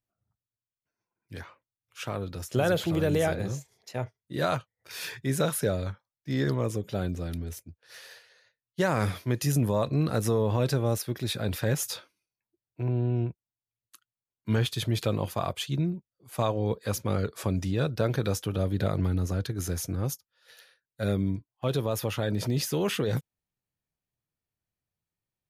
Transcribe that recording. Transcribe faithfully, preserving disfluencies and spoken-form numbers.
Ja, schade, dass die leider so schon wieder leer sind, ist. Ne? Tja. Ja, ich sag's ja, die immer so klein sein müssen. Ja, mit diesen Worten, also heute war es wirklich ein Fest, hm, möchte ich mich dann auch verabschieden. Faro, erstmal von dir. Danke, dass du da wieder an meiner Seite gesessen hast. Ähm, heute war es wahrscheinlich nicht so schwer.